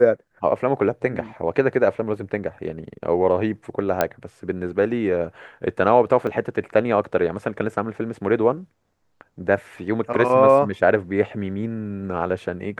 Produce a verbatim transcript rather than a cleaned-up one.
يعني. هو افلامه كلها بتنجح، هو كده كده افلامه لازم تنجح يعني، هو رهيب في كل حاجه. بس بالنسبه لي آه، التنوع بتاعه في الحته التانية اكتر. يعني مثلا كان لسه عامل فيلم اسمه ريد وان، ده في يوم الكريسماس اه، مش عارف بيحمي مين علشان ايه،